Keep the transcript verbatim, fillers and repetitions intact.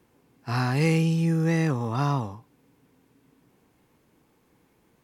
あえいうえおあお